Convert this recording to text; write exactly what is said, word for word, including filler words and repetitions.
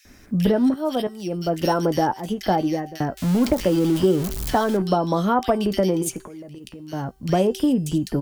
ಬ್ರಹ್ಮಾವರಂ ಎಂಬ ಗ್ರಾಮದ ಅಧಿಕಾರಿಯಾದ ಬೂಟಕಯ್ಯನಿಗೆ ತಾನೊಬ್ಬ ಮಹಾಪಂಡಿತನೆನಿಸಿಕೊಳ್ಳಬೇಕೆಂಬ ಬಯಕೆ ಇದ್ದೀತು.